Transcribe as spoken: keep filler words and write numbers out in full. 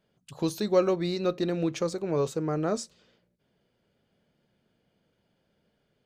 Justo igual lo vi, no tiene mucho, hace como dos semanas.